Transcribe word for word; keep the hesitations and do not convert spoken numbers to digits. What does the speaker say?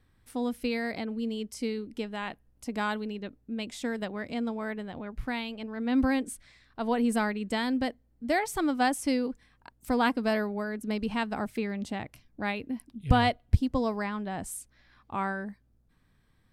full of fear, and we need to give that to God. We need to make sure that we're in the Word and that we're praying in remembrance of what He's already done. But there are some of us who, for lack of better words, maybe have our fear in check, right? Yeah. But people around us are